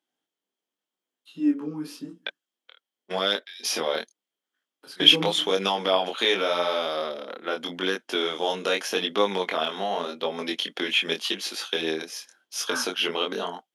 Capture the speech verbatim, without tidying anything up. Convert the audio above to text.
qui est bon aussi. Ouais, c'est vrai. Parce que Mais je dans pense, ouais, non, mais en vrai, la la doublette, heu, Van Dijk, Saliba, moi, carrément, heu, dans mon équipe Ultimate Team, ce serait ce serait ça que j'aimerais bien, hein.